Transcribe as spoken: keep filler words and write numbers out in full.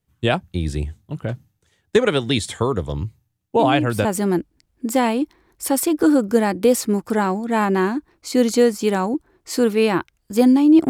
Yeah? Easy. Okay. They would have at least heard of him. Well, I'd heard that. जाय सासे गोहोगोरा देशमुख राव राणा सूर्यजीराव सुर्वेआ जेननायनि